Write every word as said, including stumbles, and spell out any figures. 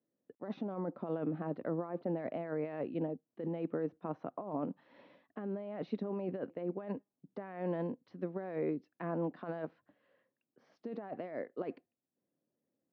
Russian armored column had arrived in their area, you know, the neighbors pass it on. And they actually told me that they went down and to the road and kind of stood out there, like